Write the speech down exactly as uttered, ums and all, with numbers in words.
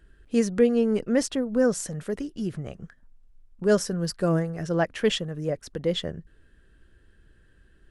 He's bringing Mister Wilson for the evening. Wilson was going as electrician of the expedition.